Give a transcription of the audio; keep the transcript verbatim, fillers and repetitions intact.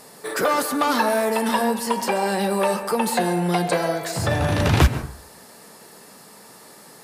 Cross my heart and hope to die. Welcome to my dark side.